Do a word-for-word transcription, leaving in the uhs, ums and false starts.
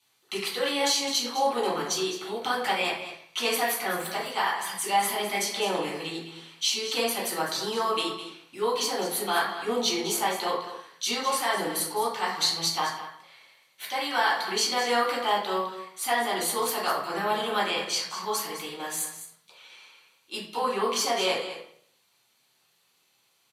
ビクトリア州地方部の町ポーパンカで警察官ふたりが殺害された事件をめぐり、州警察は金曜日、容疑者の妻よんじゅうにさいとじゅうごさいの息子を逮捕しました。ふたりは取り調べを受けた後、さらなる捜査が行われるまで釈放されています。一方、容疑者で